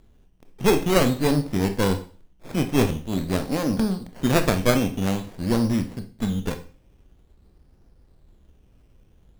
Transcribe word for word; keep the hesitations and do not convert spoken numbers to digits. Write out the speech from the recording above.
会突然间觉得世界很不一样，因为你、嗯、其他感官你平常使用率是低的，